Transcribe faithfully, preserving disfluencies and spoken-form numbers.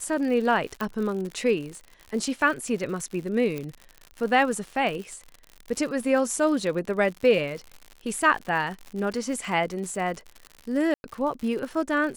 suddenly light up among the trees, and she fancied it must be the moon, for there was a face, but it was the old soldier with the red beard. He sat there, nodded his head, and said, "Look, what beautiful dancing